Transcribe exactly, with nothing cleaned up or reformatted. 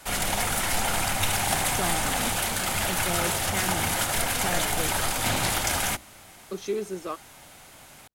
song as well as Hannah had with. Oh, she was a zombie.